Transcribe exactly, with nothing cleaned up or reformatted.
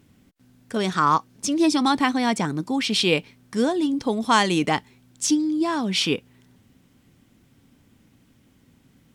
各位好，今天熊猫太后要讲的故事是格林童话里的金钥匙。